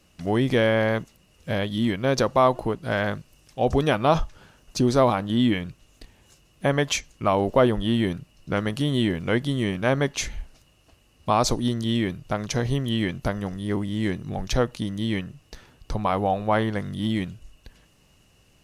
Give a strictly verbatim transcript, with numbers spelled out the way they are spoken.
會嘅誒、呃、議員呢，就包括誒、呃、我本人啦，趙秀嫻議員、M H 劉桂容議員、梁明堅議員、呂建元 M H、馬淑燕議員、鄧卓謙議員、鄧榮耀議員、黃卓健議員同埋黃慧玲議員。